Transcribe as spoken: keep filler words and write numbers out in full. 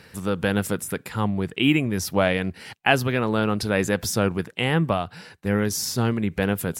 the benefits that come with eating this way. And as we're going to learn on today's episode with Amber, there is so many benefits.